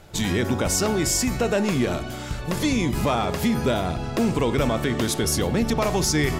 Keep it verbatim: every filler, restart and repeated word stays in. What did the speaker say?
De Educação e Cidadania. Viva a Vida! Um programa feito especialmente para você